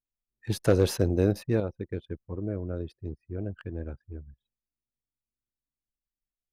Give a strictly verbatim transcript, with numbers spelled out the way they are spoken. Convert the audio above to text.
Esta descendencia hace que se forme una distinción en generaciones.